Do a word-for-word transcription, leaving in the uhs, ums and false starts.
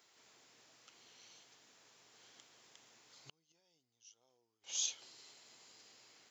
ну я и не жалуюсь